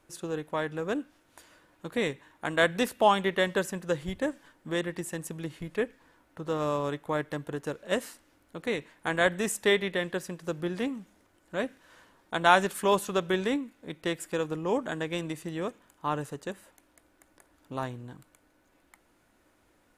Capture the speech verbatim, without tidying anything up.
to the required level, okay, and at this point it enters into the heater where it is sensibly heated to the required temperature S, okay, and at this state it enters into the building, right, and as it flows through the building it takes care of the load, and again this is your R S H F line.